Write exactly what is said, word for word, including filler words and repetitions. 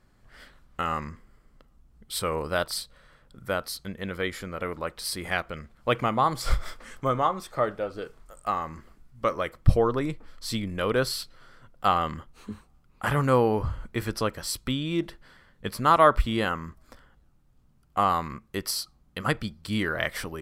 Um, so that's that's an innovation that I would like to see happen. Like my mom's my mom's card does it, um, but like poorly, so you notice. Um, I don't know if it's like a speed. It's not R P M. Um, it's it might be gear actually.